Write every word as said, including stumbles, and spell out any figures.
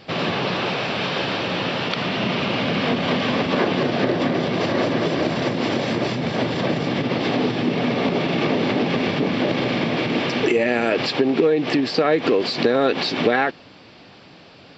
Yeah, it's been going through cycles. Now it's back